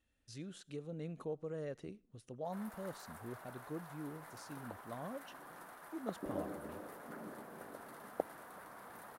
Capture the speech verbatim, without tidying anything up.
Zeus given incorporeity was the one person who had a good view of the scene at large. You must pardon me.